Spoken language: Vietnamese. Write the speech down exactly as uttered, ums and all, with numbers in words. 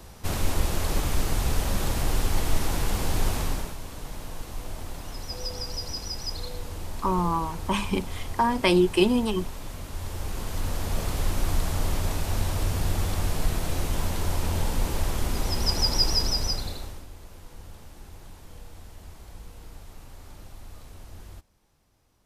Ờ, tại ơ, tại vì, kiểu như, nhạc